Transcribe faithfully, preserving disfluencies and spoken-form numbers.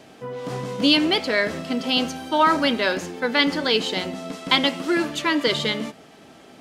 The emitter contains four windows for ventilation and a groove transition